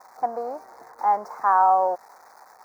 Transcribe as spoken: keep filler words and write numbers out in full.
can be and how